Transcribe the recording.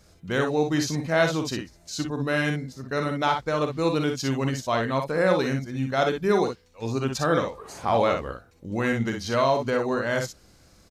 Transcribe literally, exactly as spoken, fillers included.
There will be some casualties. Superman's gonna knock down a building or two when he's fighting off the aliens, and you gotta deal with it. Those are the turnovers. However, when the job that we're asking